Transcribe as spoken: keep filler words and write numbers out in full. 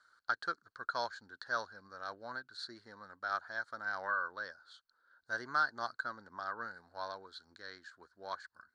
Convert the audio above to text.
I took the precaution to tell him that I wanted to see him in about half an hour or less, that he might not come into my room while I was engaged with Washburn.